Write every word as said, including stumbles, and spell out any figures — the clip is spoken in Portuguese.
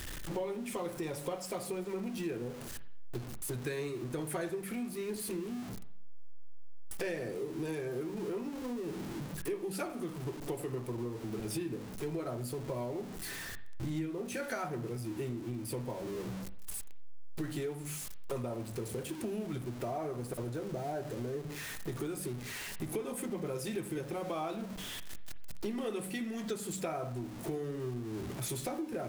São Paulo a gente fala que tem as quatro estações no mesmo dia, né? Você tem... Então faz um friozinho, sim. É, né, eu, eu não... Eu, sabe qual foi o meu problema com Brasília? Eu morava em São Paulo e eu não tinha carro em, Brasília, em, em São Paulo, né? Porque eu andava de transporte público e tal, eu gostava de andar também, e coisa assim. E quando eu fui pra Brasília, eu fui a trabalho, e, mano, eu fiquei muito assustado com... Assustado, entre aspas,